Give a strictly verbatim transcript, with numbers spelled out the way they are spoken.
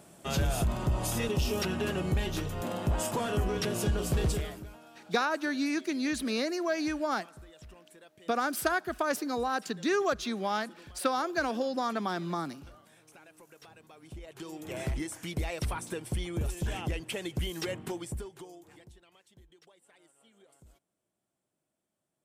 God, you're, you can use me any way you want, but I'm sacrificing a lot to do what you want, so I'm going to hold on to my money.